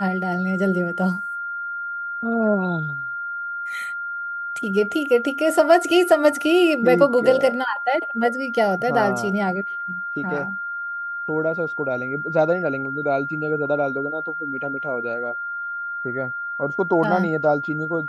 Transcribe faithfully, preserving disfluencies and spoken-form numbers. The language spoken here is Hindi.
हाल डालने हैं, जल्दी बताओ। ओह, ठीक है ठीक है ठीक है, समझ गई समझ गई, मेरे को ठीक है। गूगल करना आता है, समझ गई क्या होता है दालचीनी हाँ, आगे। ठीक है। हाँ। थोड़ा सा उसको डालेंगे, ज्यादा नहीं डालेंगे क्योंकि दालचीनी अगर ज्यादा डाल दोगे ना तो फिर मीठा मीठा हो जाएगा। ठीक है। और उसको तोड़ना नहीं हाँ। है दालचीनी को।